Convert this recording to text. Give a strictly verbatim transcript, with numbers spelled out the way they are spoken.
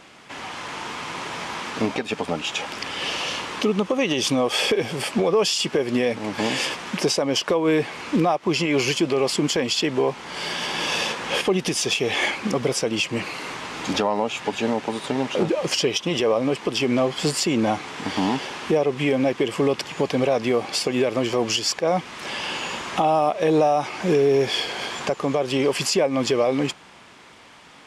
Kiedy się poznaliście? Trudno powiedzieć, no, w, w młodości pewnie, mhm. te same szkoły, no a później już w życiu dorosłym częściej, bo w polityce się obracaliśmy. Działalność w podziemiu opozycyjnym? Czy? Wcześniej działalność podziemna opozycyjna. Mhm. Ja robiłem najpierw ulotki, potem radio Solidarność Wałbrzyska, a Ela y, taką bardziej oficjalną działalność.